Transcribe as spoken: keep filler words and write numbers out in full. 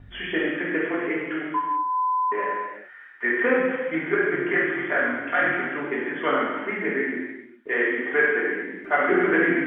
zuständig für Telefon et tout. The third is that the case which I'm trying to do, and this one I'm really, really uh, interested in. I'm representing